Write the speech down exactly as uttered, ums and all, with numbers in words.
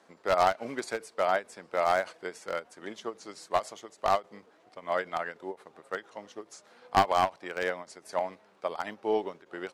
umgesetzt bereits im Bereich des äh, Zivilschutzes, Wasserschutzbauten, der neuen Agentur für Bevölkerungsschutz, aber auch die Reorganisation der Leinburg und die Bewirtschaftung